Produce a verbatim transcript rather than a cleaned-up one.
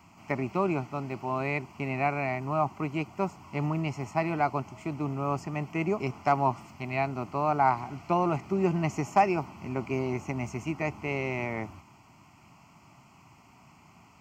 territorios donde poder generar eh, nuevos proyectos. Es muy necesario la construcción de un nuevo cementerio. Estamos generando todas las, todos los estudios necesarios en lo que se necesita este